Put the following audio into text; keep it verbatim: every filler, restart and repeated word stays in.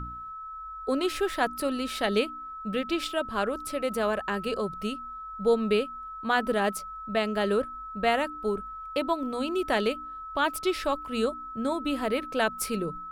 ঊনিশশো সাতচল্লিশ সালে ব্রিটিশরা ভারত ছেড়ে যাওয়ার আগে অবধি বোম্বে, মাদ্রাজ, ব্যাঙ্গালোর, ব্যারাকপুর এবং নৈনিতালে পাঁচটি সক্রিয় নৌবিহারের ক্লাব ছিল।